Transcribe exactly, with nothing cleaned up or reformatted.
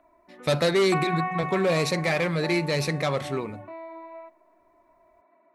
فطبيعي القلب بتاعنا كله هيشجع ريال مدريد، هيشجع برشلونة.